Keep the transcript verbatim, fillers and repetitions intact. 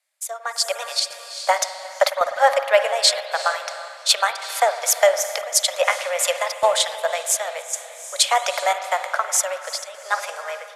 So much diminished that, but for the perfect regulation of her mind, she might have felt disposed to question the accuracy of that portion of the late service, which had declared that the commissary could take nothing away with him.